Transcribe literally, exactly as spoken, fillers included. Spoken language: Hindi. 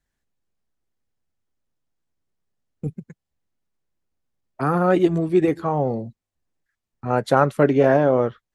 हाँ हाँ, ये मूवी देखा हूँ। हाँ, चांद फट गया है और